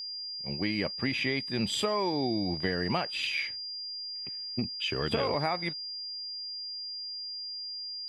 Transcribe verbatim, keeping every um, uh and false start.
And we appreciate them so very much. Sure do. So how have you